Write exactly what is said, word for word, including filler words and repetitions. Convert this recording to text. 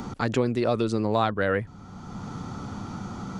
I joined the others in the library.